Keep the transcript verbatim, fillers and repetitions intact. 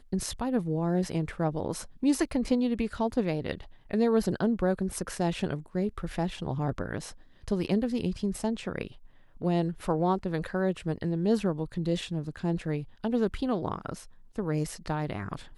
In spite of wars and troubles, music continued to be cultivated, and there was an unbroken succession of great professional harpers, till the end of the eighteenth century, when, for want of encouragement in the miserable condition of the country under the penal laws, the race died out.